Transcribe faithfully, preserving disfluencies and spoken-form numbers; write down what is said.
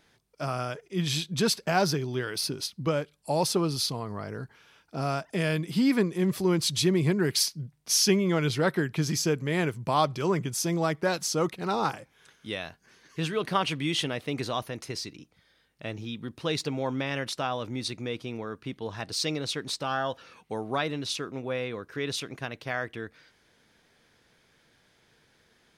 uh, just as a lyricist, but also as a songwriter. Uh, and he even influenced Jimi Hendrix singing on his record because he said, man, if Bob Dylan could sing like that, so can I. Yeah. His real contribution, I think, is authenticity. And he replaced a more mannered style of music making where people had to sing in a certain style or write in a certain way or create a certain kind of character.